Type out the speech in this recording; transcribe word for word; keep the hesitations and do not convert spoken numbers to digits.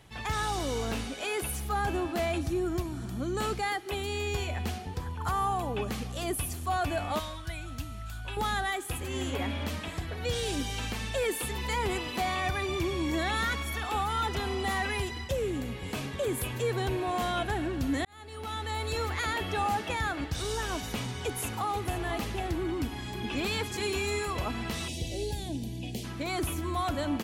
L is for the way you look at me. O is for the only one I see. V is very, very extraordinary. E is even more than anyone that you adore can love. It's all that I can give to you. Love is more than